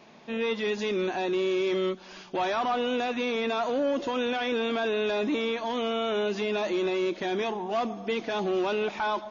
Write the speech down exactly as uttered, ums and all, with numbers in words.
رجز أليم ويرى الذين أوتوا العلم الذي أنزل إليك من ربك هو الحق